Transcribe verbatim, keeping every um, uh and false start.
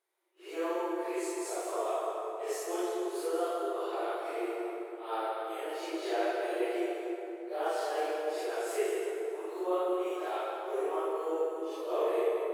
ᱦᱤᱨᱚᱢ ᱠᱨᱤᱥ ᱥᱟᱥᱟᱣᱟᱜ ᱥᱯᱚᱧᱡ ᱩᱥᱟᱹᱨᱟ ᱩᱯᱚᱦᱟᱨ ᱟᱹᱠᱷᱨᱤᱧ ᱟᱨ ᱮᱱᱟᱨᱡᱤ ᱡᱟᱨ ᱮᱞᱹᱤᱹᱰᱤ ᱴᱚᱨᱪ ᱞᱟᱹᱭᱤᱴ ᱪᱮᱫᱟᱜ ᱥᱮ ᱩᱱᱠᱩᱣᱟᱜ ᱱᱤᱛᱟᱜ ᱯᱚᱨᱤᱢᱟᱱ ᱠᱚ ᱡᱚᱜᱟᱣ ᱨᱮ